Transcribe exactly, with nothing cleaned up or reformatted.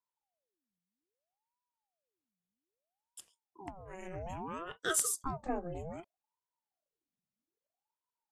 Bueno, mi hermano, ese es un problema.